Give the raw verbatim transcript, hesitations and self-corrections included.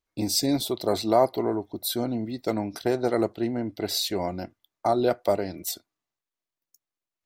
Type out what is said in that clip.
In senso traslato la locuzione invita a non credere alla prima impressione, alle apparenze.